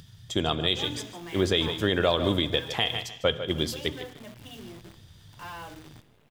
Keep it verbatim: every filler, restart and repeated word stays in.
two nominations. It was a three hundred dollar movie that tanked, but it was... It,